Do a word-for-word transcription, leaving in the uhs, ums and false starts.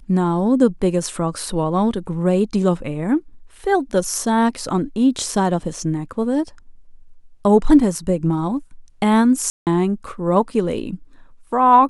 Now the biggest frog swallowed a great deal of air, filled the sacs on each side of his neck with it, opened his big mouth, and sang croakily, "Frog,